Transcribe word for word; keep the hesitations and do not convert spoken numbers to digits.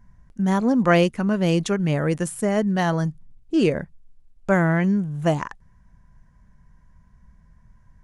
Madeline Bray come of age or marry the said Madeline. Here, burn that.